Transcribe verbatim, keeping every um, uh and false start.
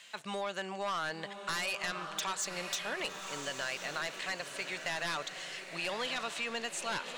have more than one, I am tossing and turning in the night, and I've kind of figured that out. We only have a few minutes left.